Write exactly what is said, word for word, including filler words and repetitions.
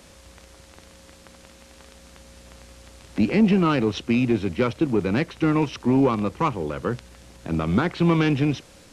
The engine idle speed is adjusted with an external screw on the throttle lever, and the maximum engine speed